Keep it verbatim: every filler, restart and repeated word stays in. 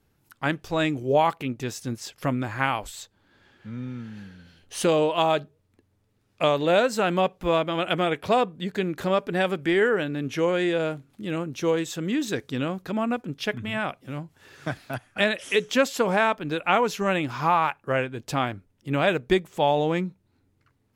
I'm playing walking distance from the house. Mm. So, uh, uh, Les, I'm up. Uh, I'm at a club. You can come up and have a beer and enjoy, uh, you know, enjoy some music. You know, come on up and check mm-hmm. me out. You know, and it, it just so happened that I was running hot right at the time. You know, I had a big following.